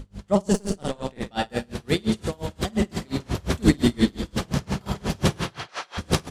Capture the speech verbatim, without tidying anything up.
processes are adopted by them range from mandatory to illegal use.